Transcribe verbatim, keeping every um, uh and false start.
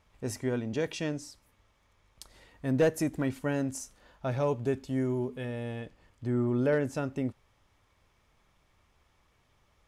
S Q L injections. And that's it, my friends. I hope that you uh, do learn something